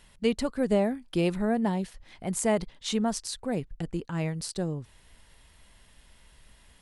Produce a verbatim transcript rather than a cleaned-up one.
They took her there, gave her a knife, and said she must scrape at the iron stove.